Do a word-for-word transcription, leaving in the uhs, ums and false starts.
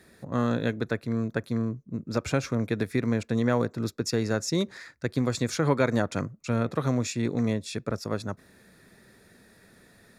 jakby takim, takim zaprzeszłym, kiedy firmy jeszcze nie miały tylu specjalizacji, takim właśnie wszechogarniaczem, że trochę musi umieć pracować na